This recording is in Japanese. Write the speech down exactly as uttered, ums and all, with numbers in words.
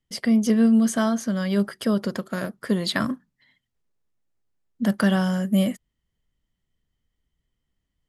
確かに自分もさ、そのよく京都とか来るじゃん。だからね、